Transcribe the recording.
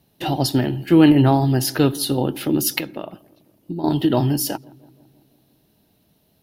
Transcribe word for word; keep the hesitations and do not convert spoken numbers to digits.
The horseman drew an enormous curved sword from a scabbard mounted on his saddle.